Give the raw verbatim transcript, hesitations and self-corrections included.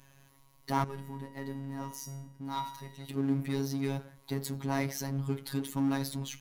Damit wurde Adam Nelson nachträglich Olympiasieger, der zugleich seinen Rücktritt vom Leistungssport